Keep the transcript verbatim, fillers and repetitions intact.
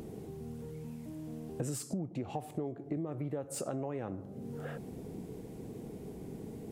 Es ist gut, die Hoffnung immer wieder zu erneuern.